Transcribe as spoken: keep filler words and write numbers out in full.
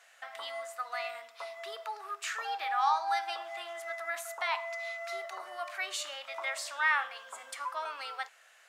abuse the land, people who treated all living things with respect, people who appreciated their surroundings and took only what